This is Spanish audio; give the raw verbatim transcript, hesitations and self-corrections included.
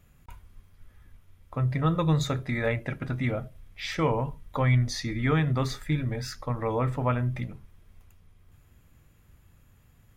Continuando con su actividad interpretativa, Shaw coincidió en dos filmes con Rodolfo Valentino.